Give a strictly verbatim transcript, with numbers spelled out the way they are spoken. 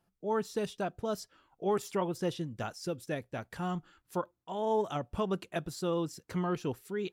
or sesh dot plus or struggle session dot substack dot com for all our public episodes, commercial free